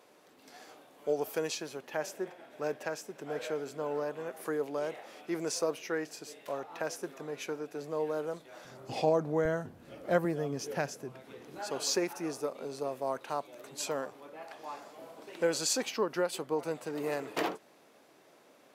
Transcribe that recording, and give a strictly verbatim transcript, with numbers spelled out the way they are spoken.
All the finishes are tested, lead tested, to make sure there's no lead in it, free of lead. Even the substrates are tested to make sure that there's no lead in them. The hardware, everything is tested. So safety is, the, is of our top concern. There's a six-drawer dresser built into the end.